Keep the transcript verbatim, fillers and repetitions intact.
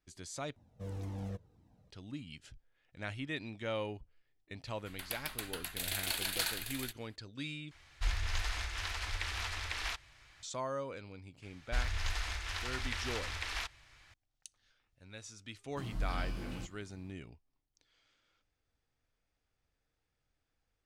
his disciples to leave. And now he didn't go and tell them exactly what was going to happen, but that he was going to leave sorrow, and when he came back, there would be joy. And this is before he died and was risen new.